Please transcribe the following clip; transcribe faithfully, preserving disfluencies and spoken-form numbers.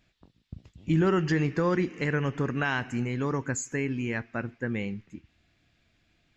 I loro genitori erano tornati nei loro castelli e appartamenti.